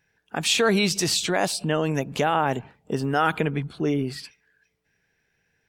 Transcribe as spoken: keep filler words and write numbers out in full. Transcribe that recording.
I'm sure he's distressed knowing that God is not going to be pleased.